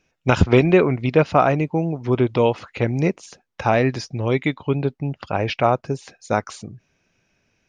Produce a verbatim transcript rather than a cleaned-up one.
Nach Wende und Wiedervereinigung wurde Dorf Chemnitz Teil des neu gegründeten Freistaates Sachsen.